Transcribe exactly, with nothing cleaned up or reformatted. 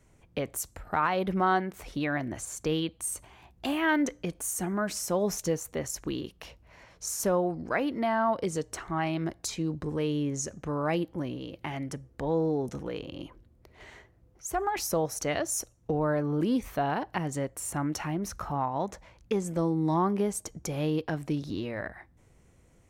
It's Pride Month here in the States, and it's summer solstice this week. So right now is a time to blaze brightly and boldly. Summer solstice, or Litha as it's sometimes called, is the longest day of the year.